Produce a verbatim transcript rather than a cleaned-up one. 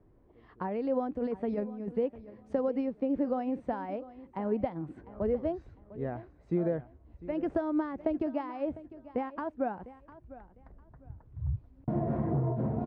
I really want to listen to your music. So what do you think? We go inside and we dance. What do you think? Yeah. See you there. Thank you so much. Thank you, guys. They are House Bros.